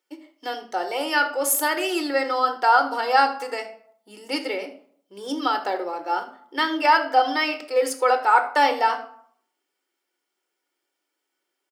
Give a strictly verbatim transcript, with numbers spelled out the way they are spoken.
ನನ್ ತಲೆ ಯಾಕೋ ಸರಿ ಇಲ್ವೇನೋ ಅಂತ ಭಯ ಆಗ್ತಿದೆ. ಇಲ್ದಿದ್ರೆ ನೀನ್ ಮಾತಾಡುವಾಗ ನಂಗ್ಯಾಕ್ ಗಮನ ಇಟ್ ಕೇಳಿಸ್ಕೊಳಕ್ ಆಗ್ತಾ ಇಲ್ಲ?